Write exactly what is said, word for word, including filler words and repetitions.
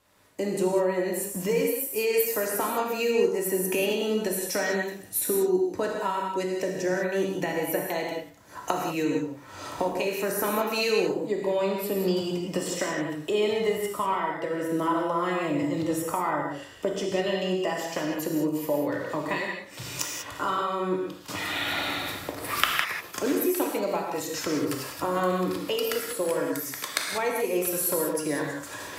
endurance. This is, for some of you, this is gaining the strength to put up with the journey that is ahead of you. Okay, for some of you, you're going to need the strength. In this card, there is not a lion in this card, but you're going to need that strength to move forward, okay? Um, let me see something about this truth. Um, Ace of Swords. Why is the Ace of Swords here?